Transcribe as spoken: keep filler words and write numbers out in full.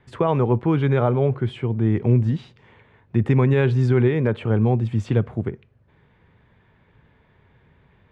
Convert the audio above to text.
L'histoire ne repose généralement que sur des on-dit, des témoignages isolés et naturellement difficiles à prouver.